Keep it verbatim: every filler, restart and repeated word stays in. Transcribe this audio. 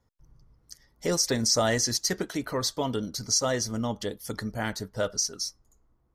Hailstone size is typically correspondent to the size of an object for comparative purposes.